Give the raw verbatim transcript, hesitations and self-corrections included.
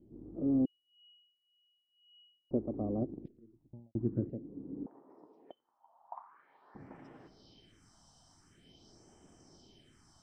setup alat, kita cek.